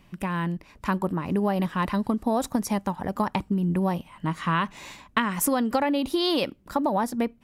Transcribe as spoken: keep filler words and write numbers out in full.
การทางกฎหมายด้วยนะคะทั้งคนโพสต์คนแชร์ต่อแล้วก็แอดมินด้วยนะคะอ่าส่วนกรณีที่เขาบอกว่าจะไป